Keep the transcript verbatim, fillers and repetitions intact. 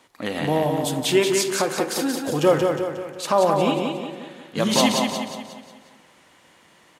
예. 뭐 무슨 지엑스 칼텍스 고절 사원이 이십